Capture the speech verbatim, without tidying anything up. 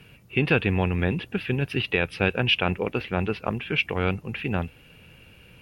Hinter dem Monument befindet sich derzeit ein Standort des Landesamt für Steuern und Finanzen.